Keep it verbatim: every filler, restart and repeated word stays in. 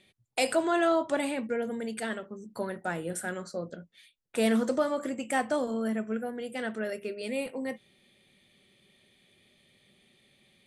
Es como lo, por ejemplo, los dominicanos con, con el país, o sea, nosotros, que nosotros podemos criticar todo de República Dominicana, pero de que viene un